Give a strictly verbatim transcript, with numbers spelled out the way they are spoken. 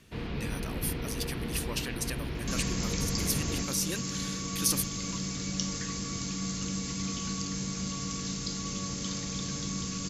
Der hört auf. Also ich kann mir nicht vorstellen, dass der noch ein Länderspiel macht. Das wird nicht passieren. Christoph.